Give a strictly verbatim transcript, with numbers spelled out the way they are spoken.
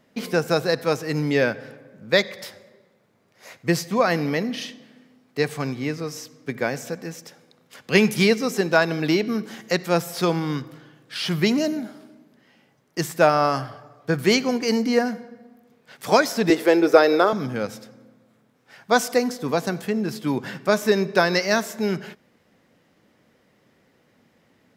Nicht, dass das etwas in mir weckt. Bist du ein Mensch, der von Jesus begeistert ist? Bringt Jesus in deinem Leben etwas zum Schwingen? Ist da Bewegung in dir? Freust du dich, wenn du seinen Namen hörst? Was denkst du? Was empfindest du? Was sind deine ersten